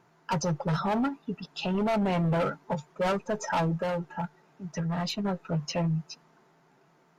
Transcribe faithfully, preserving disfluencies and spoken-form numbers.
At Oklahoma, he became a member of Delta Tau Delta International Fraternity.